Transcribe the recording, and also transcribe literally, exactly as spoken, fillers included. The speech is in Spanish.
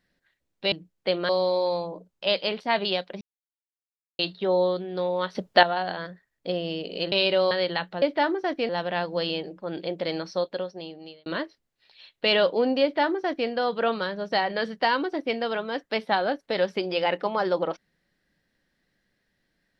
Pero el tema, él, él sabía que yo no aceptaba eh, el pero de la palabra. Estábamos haciendo palabra güey en, con, entre nosotros ni, ni demás. Pero un día estábamos haciendo bromas, o sea, nos estábamos haciendo bromas pesadas, pero sin llegar como a lo grosero.